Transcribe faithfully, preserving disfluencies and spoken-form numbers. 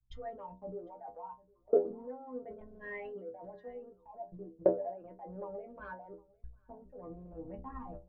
ช่วยน้องเขาดูว่าแบบว่าคืออินเนอร์มันเป็นยังไงหรือแบบว่าช่วยเขาแบบดีดหรืออะไรอย่างเงี้ยแต่น้องเล่นมาแล้วน้องรู้สึกว่ามันไม่ได้